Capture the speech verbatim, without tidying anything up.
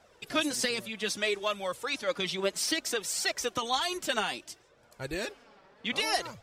You couldn't say if you just made one more free throw because you went six of six at the line tonight. I did? You did. Oh, wow.